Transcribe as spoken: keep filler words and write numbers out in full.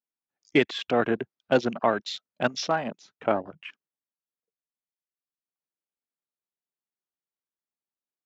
It started as an arts and science college.